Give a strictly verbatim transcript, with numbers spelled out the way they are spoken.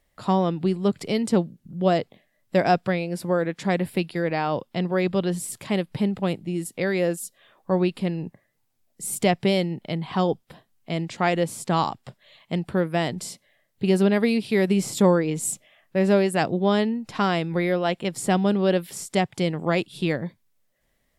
column, we looked into what their upbringings were to try to figure it out, and we're able to kind of pinpoint these areas where we can step in and help and try to stop and prevent. Because whenever you hear these stories, there's always that one time where you're like, if someone would have stepped in right here,